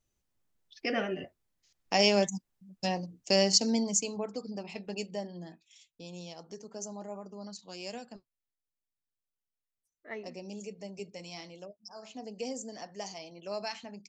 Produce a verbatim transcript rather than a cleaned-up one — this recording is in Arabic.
مش كده ولا لا؟ ايوه ده فعلا في شم النسيم برضو كنت بحب جدا، يعني قضيته كذا مره برضو وانا صغيره، كان ايوه. جميل جدا جدا يعني. اللي هو او احنا بنجهز من قبلها، يعني اللي هو بقى احنا